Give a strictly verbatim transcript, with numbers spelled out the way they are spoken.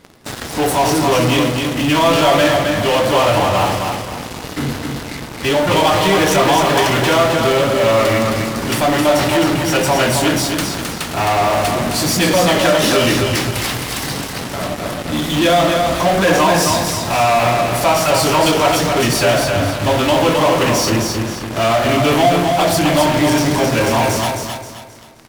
pour Francis Grenier, il n'y aura jamais de retour à la normale. Et on peut remarquer récemment qu'avec le cas de, euh, du fameux matricule sept cent vingt-huit, euh, ceci n'est pas un cas isolé. Il y a complaisance euh, face à ce genre de pratiques policières dans de nombreux corps policiers. Euh, et nous devons absolument briser cette complaisance.